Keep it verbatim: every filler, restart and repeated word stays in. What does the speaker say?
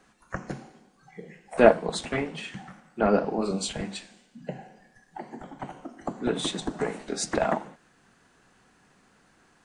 That was strange. No, that wasn't strange. Let's just break this down.